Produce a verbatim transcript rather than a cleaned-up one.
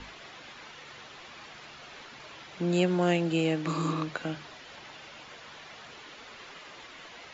Не магия, обнимка.